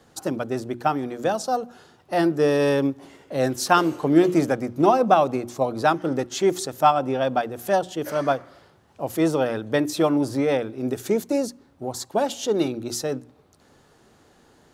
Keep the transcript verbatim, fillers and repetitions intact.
but it's become universal. And, um, and some communities that didn't know about it, for example, the chief Sephardi rabbi, the first chief rabbi of Israel, Ben Zion Uziel, in the fifties, was questioning. He said,